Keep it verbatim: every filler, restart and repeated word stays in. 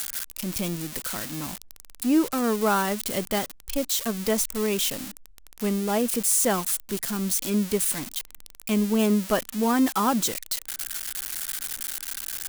continued the cardinal. You are arrived at that pitch of desperation when life itself becomes indifferent, and when but one object